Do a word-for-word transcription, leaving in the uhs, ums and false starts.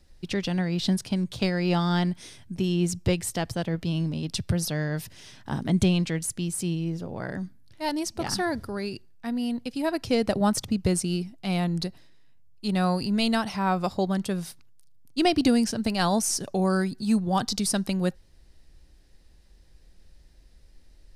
future generations can carry on these big steps that are being made to preserve um, endangered species or. Yeah. And these books yeah. are a great, I mean, if you have a kid that wants to be busy and, you know, you may not have a whole bunch of, you may be doing something else or you want to do something with